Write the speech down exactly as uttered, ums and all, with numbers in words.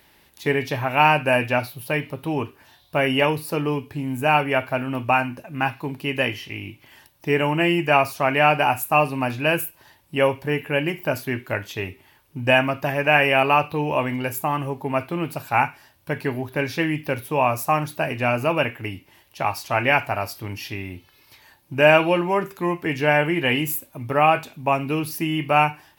چیرې چې هغه د جاسوسۍ په تور په یو سلو پنځه اویا کلونو بند محکوم کېدی شي. تېره اونۍ د استرالیا د استازو مجلس یو پریکړه لیک تصویب کړ چې د متحده ایالاتو او انګلستان حکومتونو څخه پکې غوښتل شوي ترڅو اسانج ته اجازه ورکړي چې استرالیا ته راستون شي. د وولورث ګروپ اجرایوي رئیس براټ باندوسی به